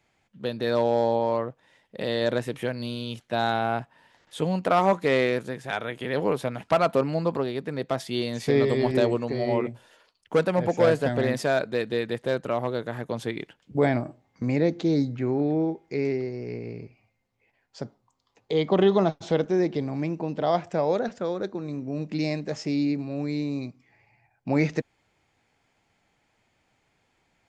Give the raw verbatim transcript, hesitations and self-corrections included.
vendedor, eh, recepcionista. Eso es un trabajo que o sea, requiere, bueno, o sea, no es para todo el mundo porque hay que tener paciencia, no todo el mundo está de Sí, buen humor. sí, Cuéntame un poco de esta exactamente. experiencia de, de, de este trabajo que acabas de conseguir. Bueno, mire que yo, eh, o sea, he corrido con la suerte de que no me encontraba hasta ahora, hasta ahora con ningún cliente así muy, muy